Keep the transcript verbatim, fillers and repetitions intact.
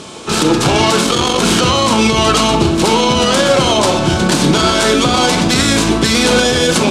So pour some song, Lord, pour it all. Night like this, feeling